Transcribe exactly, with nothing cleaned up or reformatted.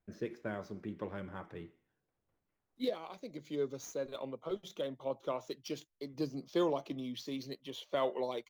and six thousand people home happy. Yeah, I think a few of us said it on the post-game podcast. It just it doesn't feel like a new season. It just felt like